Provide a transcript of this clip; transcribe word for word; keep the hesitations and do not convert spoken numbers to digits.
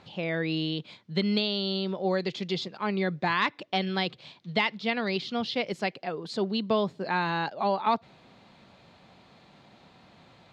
carry the name or the tradition on your back. And like that generational shit, it's like, oh, so we both, uh, I'll, I'll